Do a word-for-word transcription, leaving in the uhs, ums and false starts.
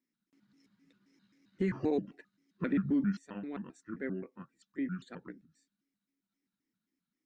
He hoped that it would be someone as capable as his previous apprentice.